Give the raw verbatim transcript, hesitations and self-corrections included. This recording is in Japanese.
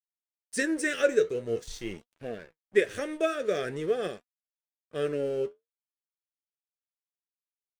全然ありだと思うし、はい、でハンバーガーにはあの